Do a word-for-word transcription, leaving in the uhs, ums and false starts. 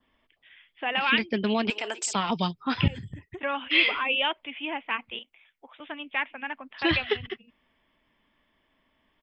فلو رحلة عندك الضمان دي كانت صعبة. كانت رهيبة، عيطت فيها ساعتين، وخصوصا انت عارفة ان انا كنت خارجة من